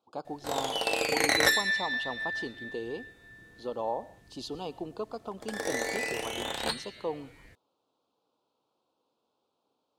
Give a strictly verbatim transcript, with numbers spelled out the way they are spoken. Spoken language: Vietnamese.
Các quốc gia một yếu tố quan trọng trong phát triển kinh tế. Do đó, chỉ số này cung cấp các thông tin cần thiết để hoạch định chính sách công